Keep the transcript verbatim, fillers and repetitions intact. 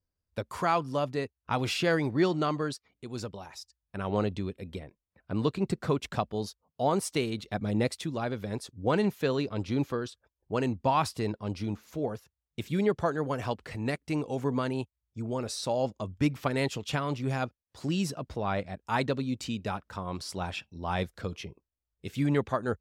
The crowd loved it. I was sharing real numbers. It was a blast, and I want to do it again. I'm looking to coach couples on stage at my next two live events, one in Philly on June first, one in Boston on June fourth. If you and your partner want help connecting over money, you want to solve a big financial challenge you have, please apply at iwt.com slash live coaching. If you and your partner